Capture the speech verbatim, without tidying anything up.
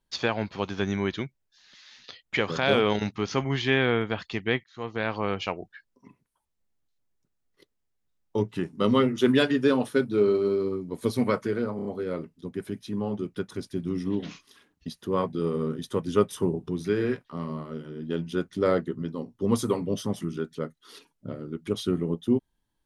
sphère, on peut voir des animaux et tout. Puis après, euh, D'accord. on peut soit bouger euh, vers Québec, soit vers euh, Sherbrooke. Ok. Bah, moi, j'aime bien l'idée, en fait, de. Bon, de toute façon, on va atterrir à Montréal. Donc, effectivement, de peut-être rester deux jours, histoire, de... histoire déjà de se reposer. Euh, Il y a le jet lag, mais dans... pour moi, c'est dans le bon sens, le jet lag. Euh, le pire, c'est le retour.